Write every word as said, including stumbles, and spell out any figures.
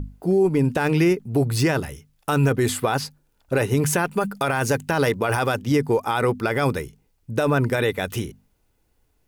कुओमिन्ताङले वुक्जियालाई अन्धविश्वास र हिंसात्मक अराजकतालाई बढावा दिएको आरोप लगाउँदै दमन गरेका थिए।